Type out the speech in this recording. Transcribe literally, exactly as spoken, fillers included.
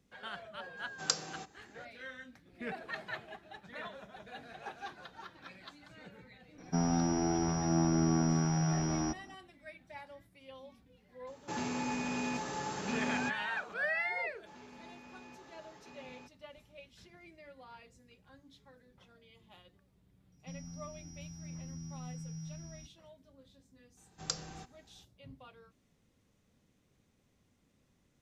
Uncharted journey ahead, and a growing bakery enterprise of generational deliciousness, rich in butter.